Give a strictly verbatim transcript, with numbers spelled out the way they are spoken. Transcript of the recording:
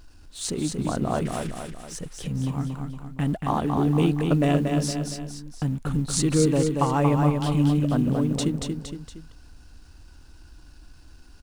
Save my life, said King Mark, and I will make amends, and consider that I am a king anointed.